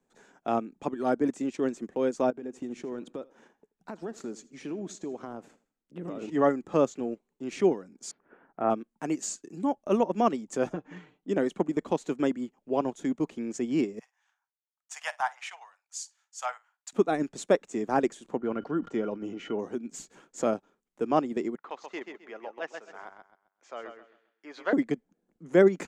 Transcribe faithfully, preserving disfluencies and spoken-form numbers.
Um, public liability insurance, employers' liability insurance, but as wrestlers, you should all still have your own, your own personal insurance. Um, and it's not a lot of money to, you know, it's probably the cost of maybe one or two bookings a year to get that insurance. So to put that in perspective, Alex was probably on a group deal on the insurance, so the money that it would cost him would be a lot less than that. So it was a very good, very